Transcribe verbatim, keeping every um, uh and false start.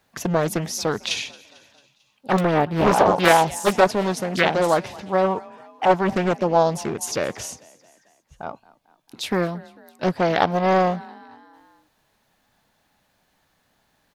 maximizing search. Oh man, yeah. Yes. Like that's one of those things yes. where they're like, throw everything at the wall and see what sticks. So. True. Okay, I'm gonna...